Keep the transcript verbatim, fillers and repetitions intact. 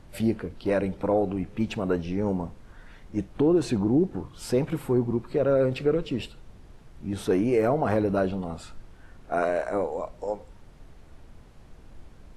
Fica, que era em prol do impeachment da Dilma. E todo esse grupo sempre foi o grupo que era antigarotista. Isso aí é uma realidade nossa.